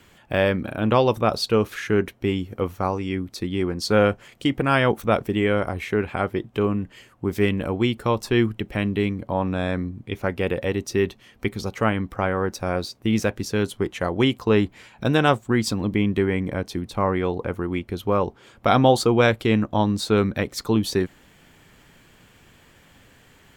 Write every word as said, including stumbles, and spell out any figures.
Um, and all of that stuff should be of value to you. And so keep an eye out for that video. I should have it done within a week or two, depending on um, if I get it edited, because I try and prioritize these episodes, which are weekly. And then I've recently been doing a tutorial every week as well. But I'm also working on some exclusive